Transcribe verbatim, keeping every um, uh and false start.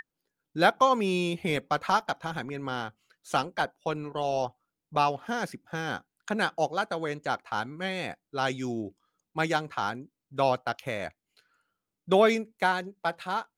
และก็มีเหตุปะทะกับทหารเมียนมาสังกัดพลรเบาห้าสิบห้าขณะออกลาดตระเวนจากฐานแม่ลายูมายังฐานดอตะแคโดยการปะทะ